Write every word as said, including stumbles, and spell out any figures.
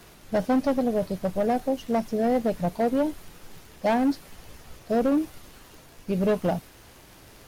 Los centros del gótico polaco son las ciudades de Cracovia, Gdańsk, Torun y Wrocław.